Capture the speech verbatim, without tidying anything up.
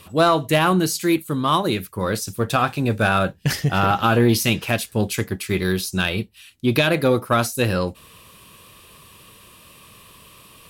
Well, down the street from Molly, of course, if we're talking about uh, Ottery Saint Catchpole Trick-or-Treaters night, you got to go across the hill